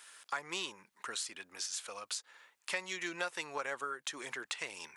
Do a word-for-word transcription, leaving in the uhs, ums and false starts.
"I mean," proceeded Missus Phillips, "can you do nothing whatever to entertain